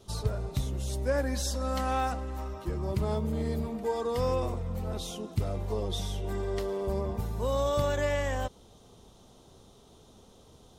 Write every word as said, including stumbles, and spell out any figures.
Σου στέρισα κι εγώ να μην μπορώ να σου τα δώσω. Ωραία.